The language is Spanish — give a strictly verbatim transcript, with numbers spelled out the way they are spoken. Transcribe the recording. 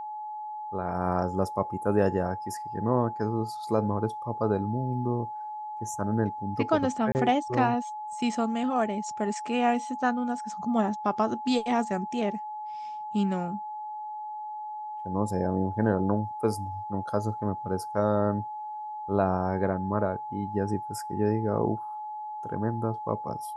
las, las papitas de allá, que es que, que no, que esas son las mejores papas del mundo, que están en el Sí, punto cuando están perfecto. frescas, sí son mejores, pero es que a veces dan unas que son como las papas viejas de antier. Y no, Yo no sé, a mí en general no, pues nunca casos que me parezcan la gran maravilla, así pues que yo diga, uff, tremendas papas.